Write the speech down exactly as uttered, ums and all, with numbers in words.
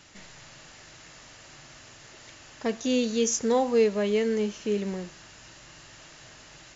какие есть новые военные фильмы